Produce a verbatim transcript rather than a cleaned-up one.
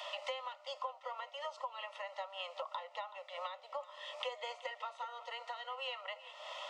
tema y comprometidos con el enfrentamiento al cambio climático, que desde el pasado treinta de noviembre